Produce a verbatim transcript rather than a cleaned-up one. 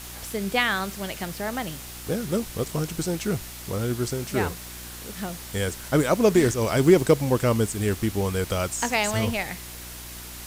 ups and downs when it comes to our money. Yeah, no, that's one hundred percent true. one hundred percent true. Yeah. Oh. Yes. I mean, I would love to hear. So I, we have a couple more comments in here, people and their thoughts. Okay, I so. want to hear.